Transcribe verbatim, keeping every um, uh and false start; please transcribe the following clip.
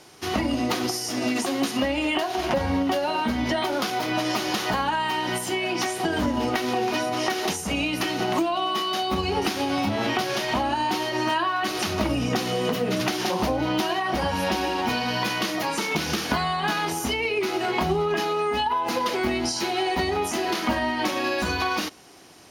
Seasons made up and undone. I taste the life, seeds that grow within. I like to be there, a home where life begins. I see the moon around and reaching into lands.